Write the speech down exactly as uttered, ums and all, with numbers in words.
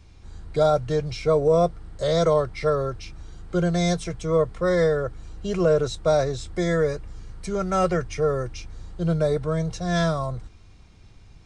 God didn't show up at our church, but in answer to our prayer, he led us by his Spirit to another church in a neighboring town.